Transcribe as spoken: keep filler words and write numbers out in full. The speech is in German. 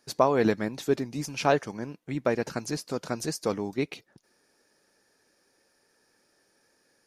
Das Bauelement wird in diesen Schaltungen, wie bei der Transistor-Transistor-Logik